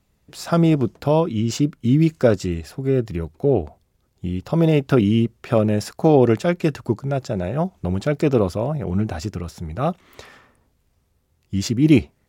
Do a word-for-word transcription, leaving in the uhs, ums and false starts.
십삼 위부터 이십이 위까지 소개해드렸고 이 터미네이터 이 편의 스코어를 짧게 듣고 끝났잖아요. 너무 짧게 들어서 오늘 다시 들었습니다. 이십일 위